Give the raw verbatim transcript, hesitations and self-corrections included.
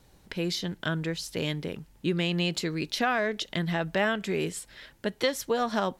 patient understanding. You may need to recharge and have boundaries, but this will help